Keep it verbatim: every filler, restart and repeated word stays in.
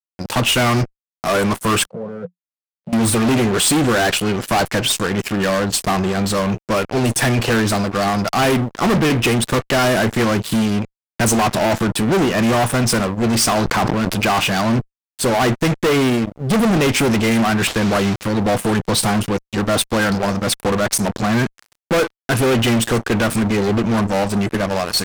touchdown uh, in the first quarter. He was their leading receiver, actually, with five catches for eighty-three yards, found the end zone, but only ten carries on the ground. I, I'm a big James Cook guy. I feel like he has a lot to offer to really any offense and a really solid complement to Josh Allen. So I think they, given the nature of the game, I understand why you throw the ball forty plus times with your best player and one of the best quarterbacks on the planet. But I feel like James Cook could definitely be a little bit more involved, and you could have a lot of success.